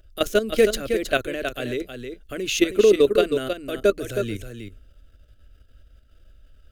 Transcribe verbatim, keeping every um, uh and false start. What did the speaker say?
असंख्य छापे टाकण्यात आले आणि शेकडो लोकांना अटक झाली.